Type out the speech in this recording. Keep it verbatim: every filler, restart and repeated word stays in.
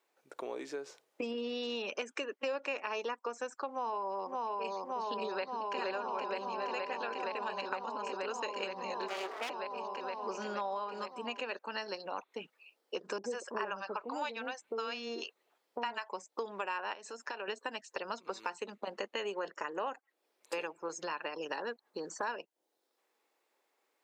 como dices. Sí, es que digo que ahí la cosa es como, como el nivel de calor, el nivel de calor que manejamos nosotros en el pues no, no tiene que ver con el del norte. Entonces, a lo mejor como yo no estoy tan acostumbrada a esos calores tan extremos, pues fácilmente te digo el calor, pero pues la realidad, quién sabe.